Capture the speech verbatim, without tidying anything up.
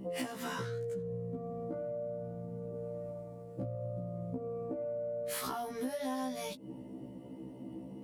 Ever. Frau Müller lächelt.